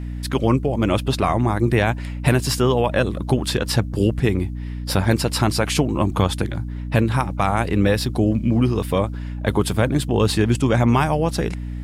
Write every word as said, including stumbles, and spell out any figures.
rundbord, men også på slagmarken, det er, han er til stede overalt og god til at tage brugpenge. Så han tager transaktionsomkostninger. Han har bare en masse gode muligheder for at gå til forhandlingsbordet og sige, at hvis du vil have mig overtalt,